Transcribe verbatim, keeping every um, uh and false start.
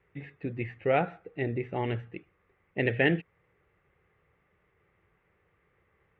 leads to distrust and dishonesty, and eventually